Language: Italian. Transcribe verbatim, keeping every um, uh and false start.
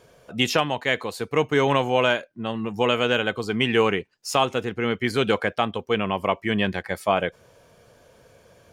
Diciamo che ecco, se proprio uno vuole non vuole vedere le cose migliori, saltati il primo episodio che tanto poi non avrà più niente a che fare.